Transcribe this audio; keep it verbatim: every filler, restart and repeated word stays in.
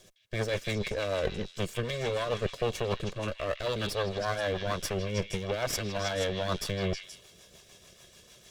because I think uh, for me, a lot of the cultural component or elements are why I want to leave the U S and why I want to